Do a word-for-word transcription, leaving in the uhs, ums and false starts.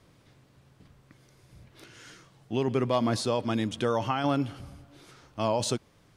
A little bit about myself. My name's Daryl Hyland. Uh, also